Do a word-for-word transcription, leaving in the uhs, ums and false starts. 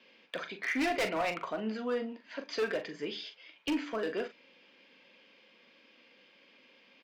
Doch die Kür der neuen Konsuln verzögerte sich infolge